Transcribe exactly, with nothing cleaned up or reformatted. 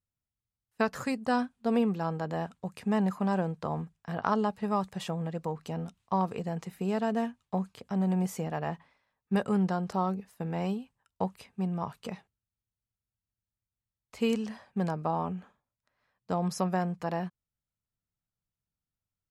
För att skydda de inblandade och människorna runt om är alla privatpersoner i boken avidentifierade och anonymiserade med undantag för mig och min make. Till mina barn, de som väntade,